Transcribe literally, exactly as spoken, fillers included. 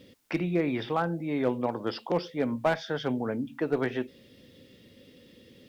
Cria a Islàndia i el nord d'Escòcia en basses amb una mica de vegetació.